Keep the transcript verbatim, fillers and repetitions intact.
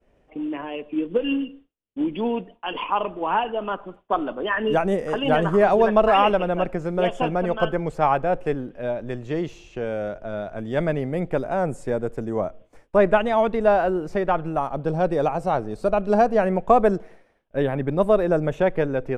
في النهاية في ظل وجود الحرب، وهذا ما تتطلبه. يعني يعني, يعني هي أول مرة أعلم أن مركز الملك سلمان يقدم مساعدات للجيش اليمني منك الآن سيادة اللواء. طيب دعني أعود إلى السيد عبد الهادي العزعزي. أستاذ عبد الهادي، يعني مقابل يعني بالنظر إلى المشاكل التي